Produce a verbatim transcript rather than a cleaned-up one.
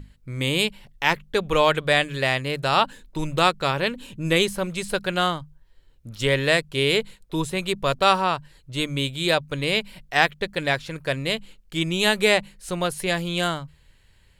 में act broadband लैने दा तुं'दा कारण नेईं समझी सकनां जेल्लै के तुसें गी पता हा जे मिगी अपने ऐक्ट कनैक्शन कन्नै किन्नियां गै समस्यां हियां।